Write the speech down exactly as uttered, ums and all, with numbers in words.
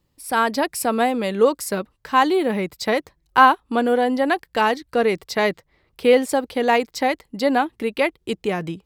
साँझक समयमे लोकसब खाली रहैत छथि आ मनोरञ्जनक काज करैत छथि, खेलसब खेलाइत छथि जेना क्रिकेट इत्यादि।